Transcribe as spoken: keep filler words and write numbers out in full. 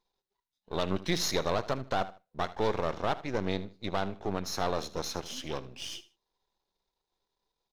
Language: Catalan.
La notícia de l'atemptat va córrer ràpidament i van començar les desercions.